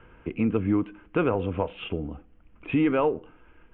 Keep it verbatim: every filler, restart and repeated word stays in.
geïnterviewd terwijl ze vaststonden. Zie je wel,